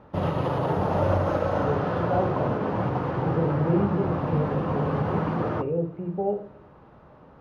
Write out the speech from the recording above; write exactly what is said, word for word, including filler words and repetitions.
Salespeople